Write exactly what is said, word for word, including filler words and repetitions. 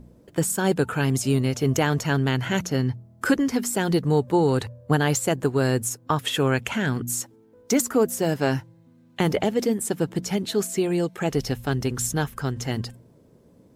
The cybercrimes unit in downtown Manhattan couldn't have sounded more bored when I said the words offshore accounts, Discord server, and evidence of a potential serial predator funding snuff content.